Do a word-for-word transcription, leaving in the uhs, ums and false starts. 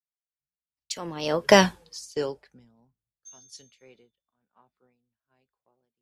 Tomioka silk mill concentrated on offering high quality